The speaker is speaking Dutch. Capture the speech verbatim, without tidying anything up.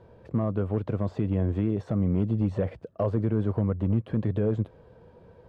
Maar de voorzitter van C D M V, Sami Medi, die zegt, als ik de Reuze Gommer die nu twintigduizend